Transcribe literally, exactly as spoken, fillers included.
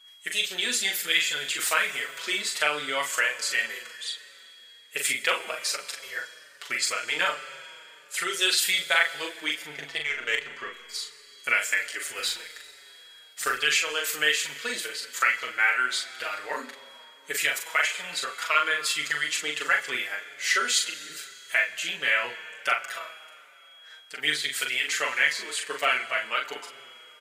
If you can use the information that you find here, please tell your friends and neighbors. If you don't like something here, please let me know. Through this feedback loop, we can continue to make improvements, and I thank you for listening. For additional information, please visit franklin matters dot org. If you have questions or comments, you can reach me directly at suresteve at gmail dot com. The music for the intro and exit was provided by Michael